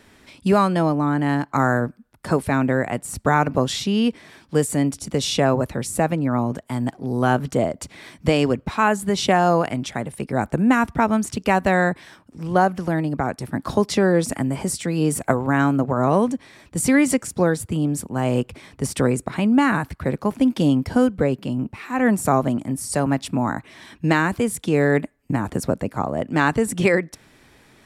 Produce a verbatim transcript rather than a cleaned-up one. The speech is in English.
You all know Alana, our co-founder at Sproutable. She listened to the show with her seven-year-old and loved it. They would pause the show and try to figure out the math problems together, loved learning about different cultures and the histories around the world. The series explores themes like the stories behind math, critical thinking, code breaking, pattern solving, and so much more. Math is geared, math is what they call it, math is geared